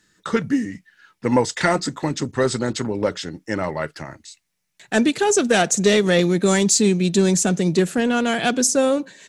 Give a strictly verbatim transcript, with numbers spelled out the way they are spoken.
could be the most consequential presidential election in our lifetimes. And because of that, today, Ray, we're going to be doing something different on our episode.